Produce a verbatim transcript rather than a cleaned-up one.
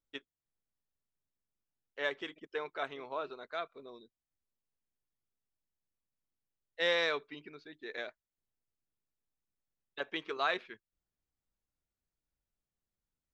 Que- É aquele que tem um carrinho rosa na capa? Não, né? É, o Pink não sei o que. É. É Pink Life?